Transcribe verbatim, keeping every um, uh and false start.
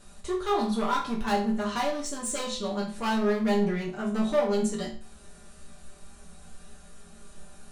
Two columns were occupied with a highly sensational and flowery rendering of the whole incident.